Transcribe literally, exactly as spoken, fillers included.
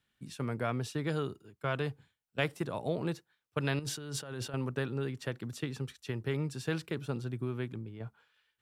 som man gør med sikkerhed, gør det rigtigt og ordentligt. På den anden side, så er det så en model ned i ChatGPT, som skal tjene penge til selskabet, sådan, så de kan udvikle mere.